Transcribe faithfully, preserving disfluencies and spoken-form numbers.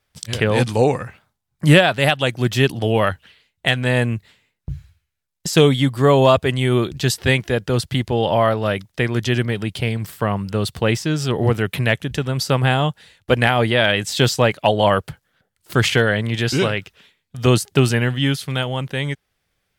yeah, killed. They had lore. Yeah, they had like legit lore. And then, so you grow up and you just think that those people are like, they legitimately came from those places or they're connected to them somehow. But now, yeah, it's just like a LARP for sure. And you just yeah. like, those those interviews from that one thing,